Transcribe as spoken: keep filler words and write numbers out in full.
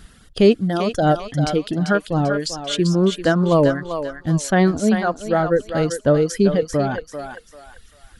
Kate knelt up, and taking her flowers, she moved them lower, and silently helped Robert place those he had brought.